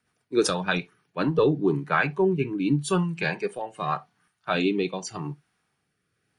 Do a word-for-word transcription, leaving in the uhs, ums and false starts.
呢個就係搵到緩解供應鏈樽頸嘅方法，喺美國尋